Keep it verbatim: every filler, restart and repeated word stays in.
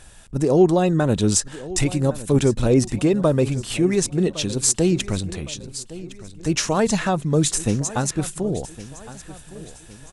But the old line managers taking up photoplays begin by making curious miniatures of stage presentations. They try to have most things as before.